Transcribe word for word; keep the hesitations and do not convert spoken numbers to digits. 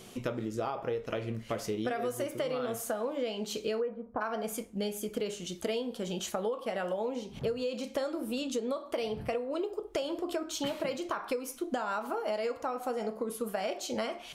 rentabilizar, para ir atrás de parceria. Para vocês terem mais. noção, gente, eu editava nesse, nesse trecho de trem que a gente falou, que era longe, eu ia editando o vídeo no trem, porque era o único tempo que eu tinha para editar, porque eu estudava, era eu que tava fazendo o curso V E T, né?